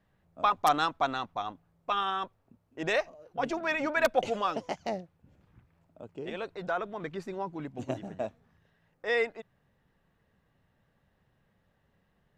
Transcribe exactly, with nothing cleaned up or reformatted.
Pam pam pam pam pam. Ide? Want you be you be the Pokemon. Okay. E look, e dadelijk moet ik sing one kuli Pokemon. En